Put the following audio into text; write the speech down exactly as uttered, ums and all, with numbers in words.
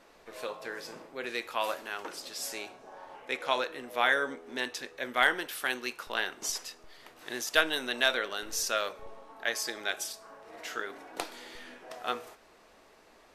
or filters, and what do they call it now? Let's just see. They call it environment environment friendly cleansed, and it's done in the Netherlands, so I assume that's true. Um,